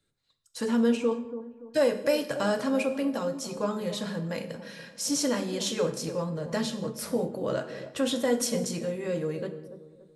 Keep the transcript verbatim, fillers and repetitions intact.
所以他们说，对，北岛，呃，他们说冰岛的极光也是很美的，新西兰也是有极光的，但是我错过了，就是在前几个月有一个